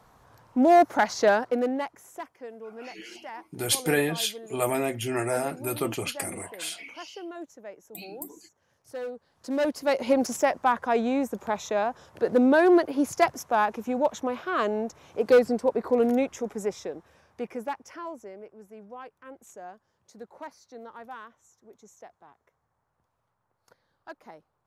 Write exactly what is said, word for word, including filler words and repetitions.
More pressure in the next second or the next step. Després la van exonerar de tots els càrrecs. Pressure motivates the horse. So to motivate him to step back, I use the pressure, but the moment he steps back, if you watch my hand, it goes into what we call a neutral position, because that tells him it was the right answer to the question that I've asked, which is step back. Okay,